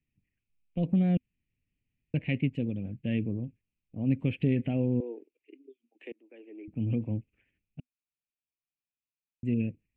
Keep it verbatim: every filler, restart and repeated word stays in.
তখন আর খাইতে ইচ্ছা করে না, যাই বলো। অনেক কষ্টে তাও মুখে ঢুকাই ফেলি কোন রকম, যে